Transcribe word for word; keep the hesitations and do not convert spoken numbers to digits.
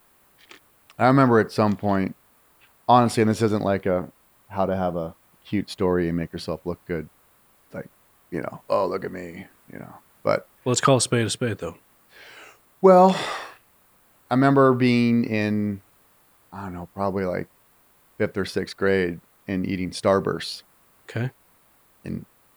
I remember at some point, honestly, and this isn't like a how to have a cute story and make yourself look good. Like, you know, oh, look at me, you know. But let's call a spade a spade, though. Well, I remember being in, I don't know, probably like fifth or sixth grade and eating Starburst. Okay. And